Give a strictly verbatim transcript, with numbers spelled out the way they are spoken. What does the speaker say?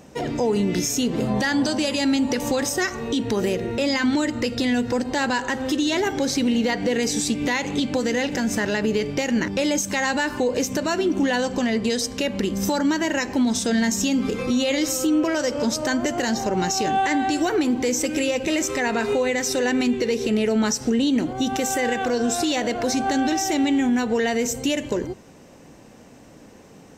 o invisible, dando diariamente fuerza y poder. En la muerte, quien lo portaba adquiría la posibilidad de resucitar y poder alcanzar la vida eterna. El escarabajo estaba vinculado con el dios Khepri, forma de Ra como sol naciente, y era el símbolo de constante transformación. Antiguamente se creía que el escarabajo era solamente de género masculino y que se reproducía depositando el semen en una bola de estiércol.